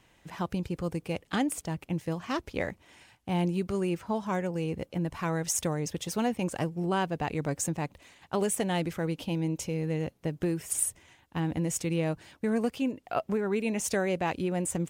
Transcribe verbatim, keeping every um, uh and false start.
helping people to get unstuck and feel happier. And you believe wholeheartedly that in the power of stories, which is one of the things I love about your books. In fact, Alyssa and I, before we came into the, the booths um, in the studio, we were looking, we were reading a story about you and some